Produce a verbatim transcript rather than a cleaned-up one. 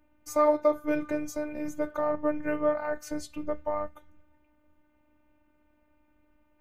South of Wilkinson is the Carbon River access to the park.